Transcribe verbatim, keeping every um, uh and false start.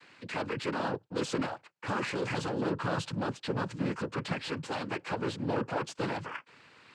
Coverage and all, listen up. CarShield has a low-cost month-to-month vehicle protection plan that covers more parts than ever.